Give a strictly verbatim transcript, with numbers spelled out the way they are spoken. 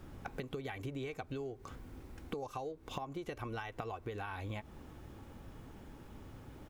เป็นตัวอย่างที่ดีให้กับลูกตัวเขาพร้อมที่จะทำลายตลอดเวลาอย่างเงี้ย